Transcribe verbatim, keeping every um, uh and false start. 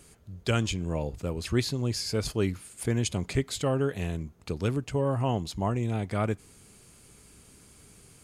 Dungeon Roll that was recently successfully finished on Kickstarter and delivered to our homes. Marty and I got it